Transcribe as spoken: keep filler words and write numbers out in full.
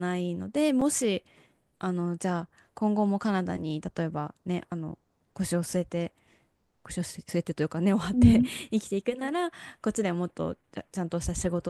ないので、もし、あの、じゃあ、今後もカナダに、例えばね、あの、腰を据えて、腰を据えてというか根を張って うん。生きていくなら、こっちでもっとちゃ、ちゃんとした仕事